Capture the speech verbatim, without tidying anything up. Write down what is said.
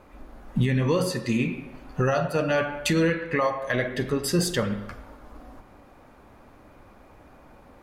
University runs on a turret clock electrical system.